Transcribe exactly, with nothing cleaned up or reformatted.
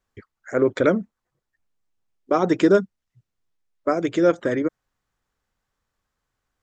حلو الكلام. بعد كده بعد كده في تقريبا